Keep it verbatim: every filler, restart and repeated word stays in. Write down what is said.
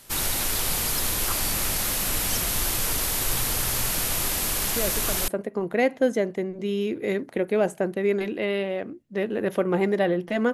Ya están bastante concretos, ya entendí, eh, creo que bastante bien el, eh, de, de forma general el tema.